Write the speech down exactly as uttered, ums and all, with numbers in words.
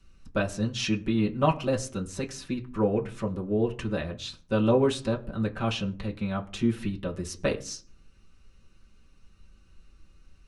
The basin should be not less than six feet broad from the wall to the edge, the lower step and the cushion taking up two feet of this space.